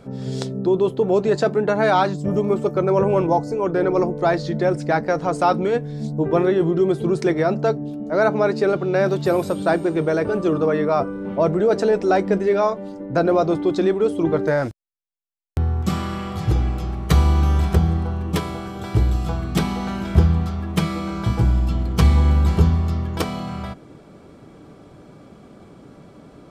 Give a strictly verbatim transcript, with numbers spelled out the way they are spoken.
तो दोस्तों बहुत ही अच्छा प्रिंटर है। आज इस वीडियो में उसको करने वाला हूँ अनबॉक्सिंग और देने वाला हूँ प्राइस डिटेल्स क्या क्या था साथ में, तो बन रही है वीडियो में शुरू से लेकर अंत तक। अगर आप हमारे चैनल पर नए हैं तो चैनल को सब्सक्राइब करके बेल आइकन जरूर दबाइएगा और वीडियो अच्छा लगे तो लाइक कर दीजिएगा। धन्यवाद दोस्तों, चलिए वीडियो शुरू करते हैं।